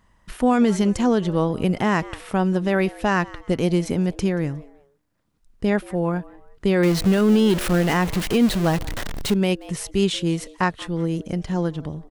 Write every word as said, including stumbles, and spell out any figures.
Form is intelligible in act from the very fact that it is immaterial. Therefore, there is no need for an active intellect to make the species actually intelligible.